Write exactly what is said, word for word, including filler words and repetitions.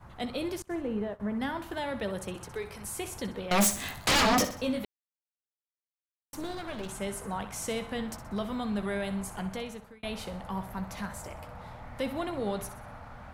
an industry leader renowned for their ability to brew consistent beers and innovate smaller releases like Serpent, Love Among the Ruins, and Days of Creation are fantastic. They've won awards